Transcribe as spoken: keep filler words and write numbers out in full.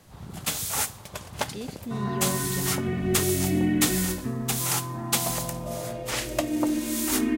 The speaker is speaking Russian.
Песни елки.